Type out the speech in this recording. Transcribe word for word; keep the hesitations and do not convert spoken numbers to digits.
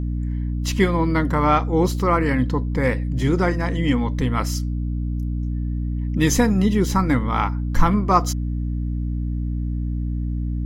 地球の温暖化はオーストラリアにとって重大な意味を持っています。にせんにじゅうさんねんは干ばつ